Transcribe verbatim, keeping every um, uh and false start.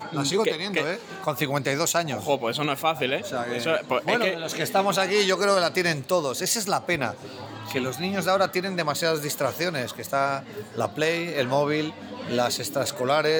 La sigo que, teniendo, que, ¿eh? Con cincuenta y dos años. Ojo, pues eso no es fácil, ¿eh? O sea que, eso, pues, bueno, es que, los que estamos aquí yo creo que la tienen todos. Esa es la pena. Que los niños de ahora tienen demasiadas distracciones. Que está la Play, el móvil, las extraescolares.